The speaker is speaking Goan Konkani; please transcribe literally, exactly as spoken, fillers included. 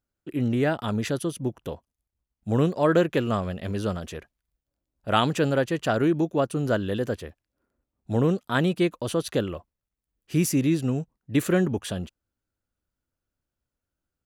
इंडिया आमिशाचोच बूक तो. म्हुणून ऑर्डर केल्लो हांवेन ऍमेझॉनाचेर. रामचंद्राचे चारूय बूक वाचून जाल्लेले ताचे. म्हुणून आनीक एक असोच केल्लो. ही सिरीज न्हूं, डिफरंट बुक्सांची.